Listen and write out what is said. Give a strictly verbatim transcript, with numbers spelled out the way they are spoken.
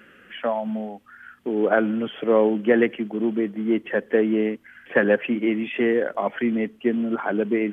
شام و و النصرة وجلك جروب دي تتاي سلفي إيريش عفرين إتكن الحلبة